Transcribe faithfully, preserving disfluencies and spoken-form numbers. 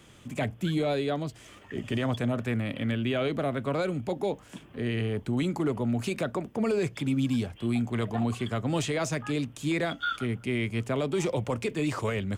activa, digamos. Eh, queríamos tenerte en, en el día de hoy para recordar un poco eh, tu vínculo con Mujica. ¿Cómo, ¿Cómo lo describirías, tu vínculo con Mujica? ¿Cómo llegás a que él quiera que, que, que esté al lado tuyo? ¿O por qué te dijo él?